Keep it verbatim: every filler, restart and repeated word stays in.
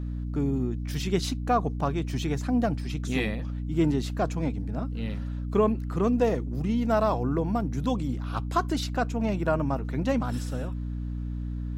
그 주식의 시가 곱하기 주식의 상장 주식수 예. 이게 이제 시가총액입니다. 예. 그럼 그런데 우리나라 언론만 유독 이 아파트 시가총액이라는 말을 굉장히 많이 써요.